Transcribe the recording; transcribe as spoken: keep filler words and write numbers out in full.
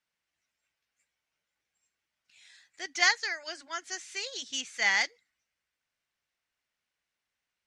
"The desert was once a sea," he said.